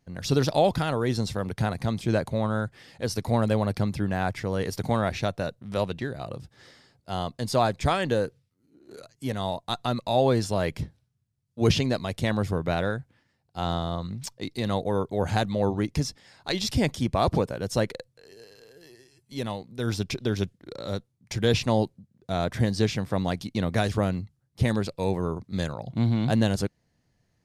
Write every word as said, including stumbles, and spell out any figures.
in there. So there's all kind of reasons for them to kind of come through that corner. It's the corner they want to come through naturally. It's the corner I shot that velvet deer out of. Um, and so I'm trying to, you know, I, I'm always like wishing that my cameras were better, um, you know, or, or had more re cause I just can't keep up with it. It's like, uh, you know, there's a, there's a, a traditional, uh, transition from like, you know, guys run cameras over mineral. Mm-hmm. And then it's like,